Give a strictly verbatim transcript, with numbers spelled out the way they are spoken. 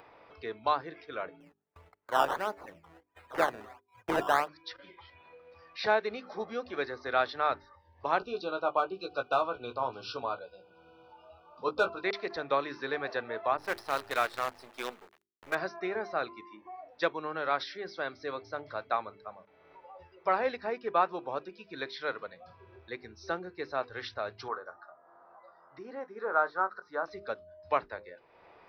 के माहिर खिलाड़ी राजनाथ ने, यानी लद्दाख छबील। शायद इन्हीं खूबियों की वजह से राजनाथ भारतीय जनता पार्टी के कद्दावर नेताओं में शुमार रहे हैं। उत्तर प्रदेश के चंदौली जिले में जन्मे बासठ साल के राजनाथ सिंह की उम्र महज तेरह साल की थी जब उन्होंने राष्ट्रीय स्वयंसेवक संघ का दामन थामा। पढ़ाई लिखाई के बाद वो भौतिकी के लेक्चरर बने, लेकिन संघ के साथ रिश्ता जोड़े रखा। धीरे धीरे राजनाथ का सियासी कद बढ़ता गया।